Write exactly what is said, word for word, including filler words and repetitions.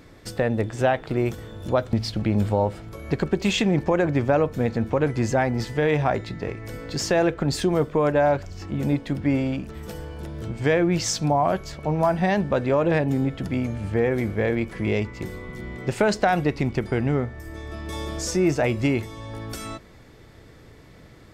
understand exactly what needs to be involved. The competition in product development and product design is very high today. To sell a consumer product, you need to be very smart on one hand, but on the other hand, you need to be very, very creative. The first time that entrepreneur sees idea